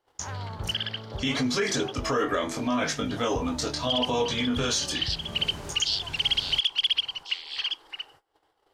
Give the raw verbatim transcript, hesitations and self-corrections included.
He completed the program for management development at Harvard University.